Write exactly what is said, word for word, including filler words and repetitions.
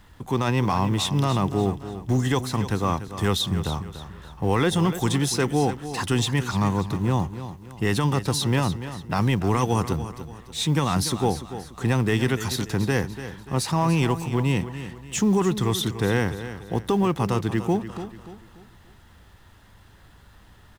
듣고 나니 마음이 심란하고 무기력 상태가 되었습니다. 원래 저는 고집이 세고 자존심이 강하거든요. 예전 같았으면 남이 뭐라고 하든 신경 안 쓰고 그냥 내 길을 갔을 텐데 상황이 이렇고 보니 충고를 들었을 때 어떤 걸 받아들이고